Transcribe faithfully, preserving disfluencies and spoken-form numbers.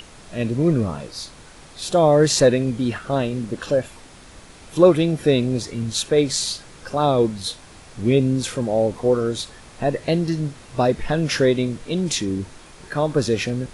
and moonrise, stars setting behind the cliff, floating things in space, clouds, winds from all quarters, had ended by penetrating into the composition